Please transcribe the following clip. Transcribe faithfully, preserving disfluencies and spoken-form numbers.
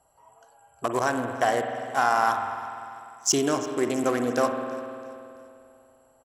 Baguhan kahit uh, sino pwedeng gawin ito.